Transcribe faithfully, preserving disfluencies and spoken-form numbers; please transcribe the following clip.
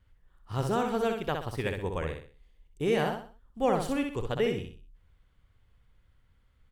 হাজাৰ হাজাৰ কিতাপ সাঁচি ৰাখিব পাৰে। এয়া বৰ আচৰিত কথা দেই!